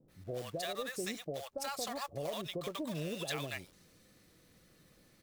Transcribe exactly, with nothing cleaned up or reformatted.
ବଜାରରେ ସେହି ପଚାଶଟା ଫଳ ନିକଟକୁ ମୁଁ ଯାଉନାହିଁ।